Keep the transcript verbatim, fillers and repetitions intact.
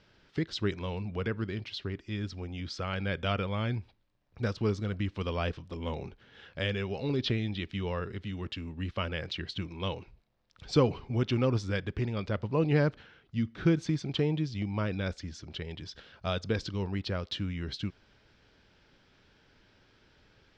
fixed rate loan, whatever the interest rate is when you sign that dotted line, that's what it's going to be for the life of the loan. And it will only change if you are if you were to refinance your student loan. So what you'll notice is that depending on the type of loan you have, you could see some changes. You might not see some changes. Uh, it's best to go and reach out to your student